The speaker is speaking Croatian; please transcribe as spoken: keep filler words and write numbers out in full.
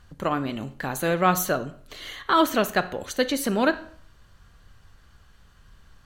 promjenu, kazao je Russell. Australska pošta će se morati